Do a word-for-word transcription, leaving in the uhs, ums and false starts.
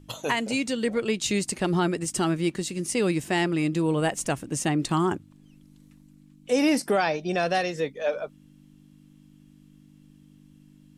And do you deliberately choose to come home at this time of year because you can see all your family and do all of that stuff at the same time? It is great. You know, that is a... a